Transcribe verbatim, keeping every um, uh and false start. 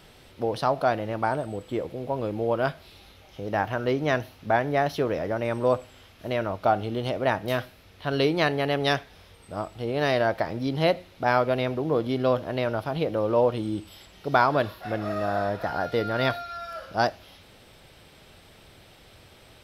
Bộ sáu cây này em bán lại một triệu cũng có người mua nữa. Thì Đạt thanh lý nhanh, bán giá siêu rẻ cho anh em luôn. Anh em nào cần thì liên hệ với Đạt nha. Thanh lý nhanh nha anh em nha. Đó, thì cái này là cảng zin hết, bao cho anh em đúng đồ zin luôn. Anh em nào phát hiện đồ lô thì cứ báo mình, mình uh, trả lại tiền cho anh em. Đấy.